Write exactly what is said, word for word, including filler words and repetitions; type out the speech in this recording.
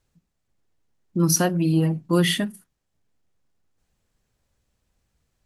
Não sabia. Poxa.